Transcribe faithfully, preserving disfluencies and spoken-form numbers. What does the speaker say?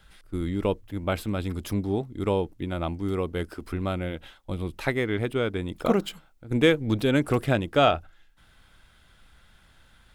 그 유럽 그 말씀하신 그 중부 유럽이나 남부 유럽의 그 불만을 어느 정도 타개를 해줘야 되니까. 그렇죠. 근데 문제는 그렇게 하니까